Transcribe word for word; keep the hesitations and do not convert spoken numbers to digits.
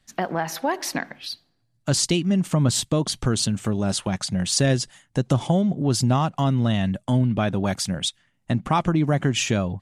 at Les Wexner's. A statement from a spokesperson for Les Wexner says that the home was not on land owned by the Wexners, and property records show